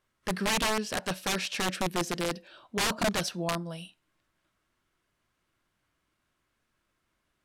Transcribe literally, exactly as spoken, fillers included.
The greeters at the first church we visited welcomed us warmly.